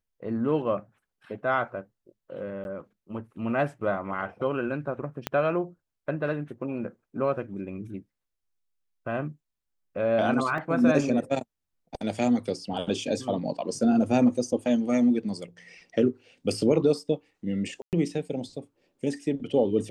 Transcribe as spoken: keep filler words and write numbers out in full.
اللغة بتاعتك آه، مت- مناسبة مع الشغل اللي انت هتروح تشتغله، فانت لازم تكون لغتك بالانجليزي. فاهم؟ آه، انا انا بص، معاك ماشي، انا مثلا. فاهم. انا فاهمك يا اسطى، معلش اسف على المقاطعه، بس انا انا فاهمك يا اسطى، فاهم فاهم وجهه نظرك. حلو. بس برضه يا اسطى، مش كله بيسافر يا مصطفى. في ناس كتير بتقعد.